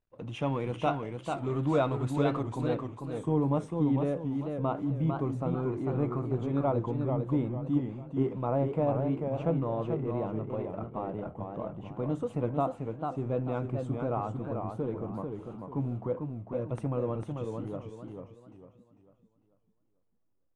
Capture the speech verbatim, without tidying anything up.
Diciamo in realtà, diciamo, in realtà loro due hanno questo record come, come solo maschile, maschile, ma i Beatles hanno il record generale con venti e Mariah Carey diciannove e Rihanna poi a pari a quattordici. Poi non so se in realtà se venne anche superato per questo record, ma comunque, comunque passiamo alla domanda successiva.